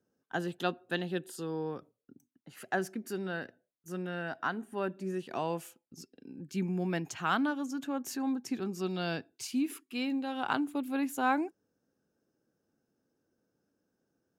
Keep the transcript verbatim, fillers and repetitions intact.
Also, ich glaube, wenn ich jetzt so ich also, es gibt so 'ne so 'ne Antwort, die sich auf s die momentanere Situation bezieht und so 'ne tiefgehendere Antwort, würde ich sagen.